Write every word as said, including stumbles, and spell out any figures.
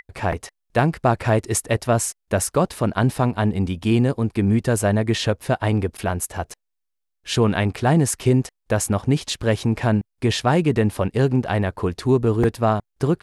Dankbarkeit. Dankbarkeit ist etwas, das Gott von Anfang an in die Gene und Gemüter seiner Geschöpfe eingepflanzt hat. Schon ein kleines Kind, das noch nicht sprechen kann, geschweige denn von irgendeiner Kultur berührt war, drückt